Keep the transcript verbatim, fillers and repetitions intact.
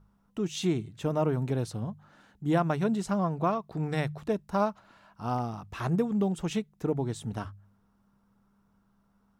뚜 씨 전화로 연결해서 미얀마 현지 상황과 국내 쿠데타 아, 반대운동 소식 들어보겠습니다.